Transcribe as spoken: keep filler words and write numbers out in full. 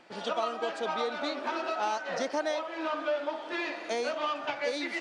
কর্মসূচি পালন করছে বিএনপি, যেখানে এই এই